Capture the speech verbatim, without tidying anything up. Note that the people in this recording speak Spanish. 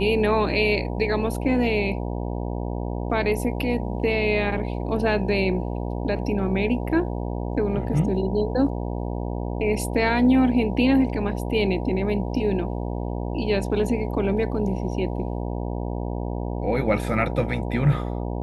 Y no, eh, digamos que de, parece que de, Arge- o sea, de Latinoamérica, según lo que Ujú. estoy leyendo, este año Argentina es el que más tiene, tiene veintiuno. Y ya después le sigue Colombia con diecisiete. O igual son hartos veintiuno.